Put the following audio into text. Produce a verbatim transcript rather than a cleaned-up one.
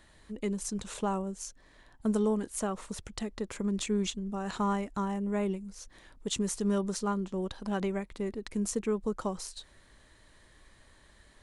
innocent of flowers, and the lawn itself was protected from intrusion by high iron railings which Mister Milbur's landlord had had erected at considerable cost.